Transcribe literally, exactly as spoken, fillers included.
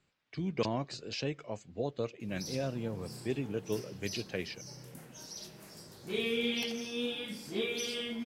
Two dogs shake off water in an area with very little vegetation.